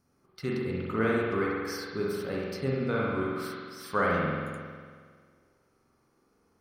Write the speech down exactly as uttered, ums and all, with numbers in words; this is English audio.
Painted in grey bricks with a timber roof frame.